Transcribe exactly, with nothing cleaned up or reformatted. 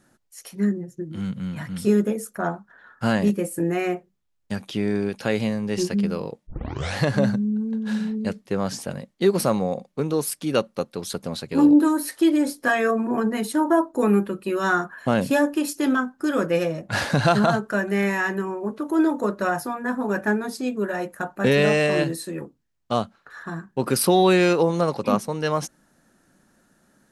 好きなんですね。うんうんうん。野球ですか？はい。いいですね。野球大変でしたけうん。ど うーやっん。てましたね。ゆうこさんも運動好きだったっておっしゃってましたけど。運動好きでしたよ。もうね、小学校の時ははい。日焼けして真っ黒で、なんかね、あの、男の子と遊んだ方が楽しいぐらい活発だったんでえー、すよ。あ、は僕そういう女の子とい。遊んでました。